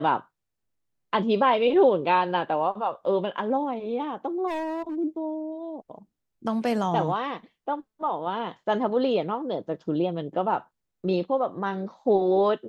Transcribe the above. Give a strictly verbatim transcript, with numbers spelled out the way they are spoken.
แบบอธิบายไม่ถูกกันนะแต่ว่าแบบเออมันอร่อยอ่ะต้องลองคุณโบต้องไปลองแต่ว่าต้องบอกว่าจันทบุรีอะนอกเหนือจากทุเรียนมันก็แบบมีพวกแบบมังคุด